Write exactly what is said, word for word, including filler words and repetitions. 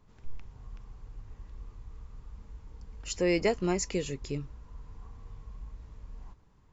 что едят майские жуки